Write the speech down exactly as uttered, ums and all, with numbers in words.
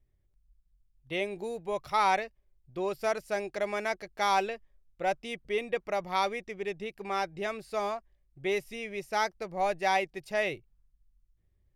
Dengue बोखार दोसर सङ्क्रमणक काल प्रतिपिण्ड प्रभावित वृद्धिक माध्यमसँ बेसी विषाक्त भऽ जाइत छै।